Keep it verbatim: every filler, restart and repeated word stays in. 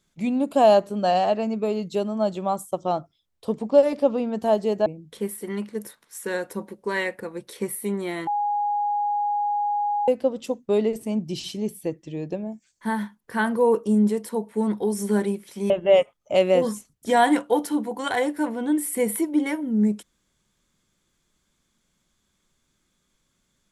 Günlük hayatında eğer hani böyle canın acımazsa falan topuklu ayakkabıyı mı tercih eder? Kesinlikle to- topuklu ayakkabı kesin yani. Ayakkabı çok böyle seni dişil hissettiriyor değil mi? Heh, kanka o ince topuğun o zarifliği. Evet, O, evet. yani o topuklu ayakkabının sesi bile mükemmel.